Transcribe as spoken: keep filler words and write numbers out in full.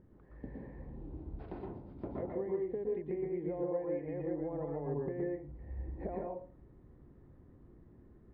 I've raised fifty babies already, and every one of them are big, healthy.